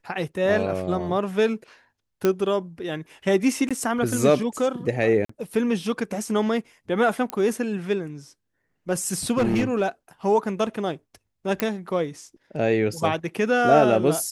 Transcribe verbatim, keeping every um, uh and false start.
حق يتقال، افلام اه مارفل تضرب يعني. هي دي سي لسه عامله فيلم بالظبط، الجوكر. دي حقيقة. فيلم الجوكر تحس ان هم ايه بيعملوا افلام كويسه للفيلنز، بس السوبر امم هيرو لا. هو كان دارك نايت، ده كان كويس. ايوه صح. وبعد كده لا لا لا. بص،